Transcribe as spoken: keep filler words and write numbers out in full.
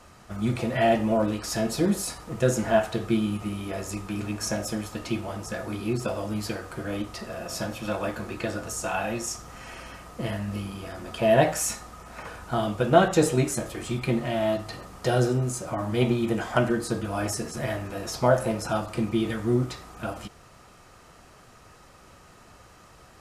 You can add more leak sensors. It doesn't have to be the uh, Zigbee leak sensors, the T ones that we use, although these are great uh, sensors. I like them because of the size and the uh, mechanics. Um, but not just leak sensors. You can add dozens or maybe even hundreds of devices, and the SmartThings Hub can be the root of